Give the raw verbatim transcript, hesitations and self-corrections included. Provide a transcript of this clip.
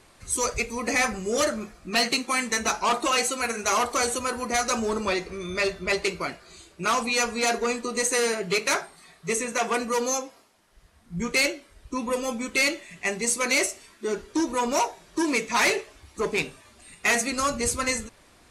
So it would have more melting point than the orthoisomer, and the orthoisomer would have the more melt, melt, melting point. Now we are we are going to this uh, data. This is the one bromo butane, two bromo butane, and this one is the two bromo two methyl propane. As we know, this one is